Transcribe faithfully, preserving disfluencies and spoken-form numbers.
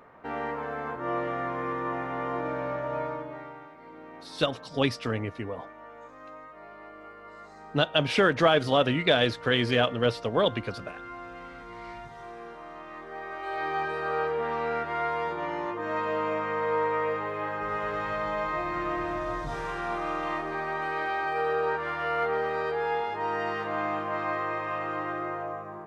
Self-cloistering, if you will. Now, I'm sure it drives a lot of you guys crazy out in the rest of the world because of that.